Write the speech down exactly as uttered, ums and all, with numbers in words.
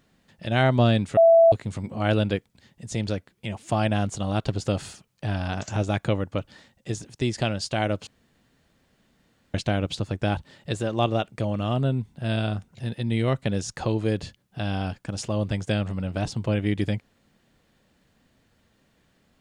in our mind, from looking from Ireland, it, it seems like, you know, finance and all that type of stuff uh, has that covered. But is these kind of startups or startup stuff like that, is there a lot of that going on in uh, in, in New York? And is COVID uh, kind of slowing things down from an investment point of view, do you think?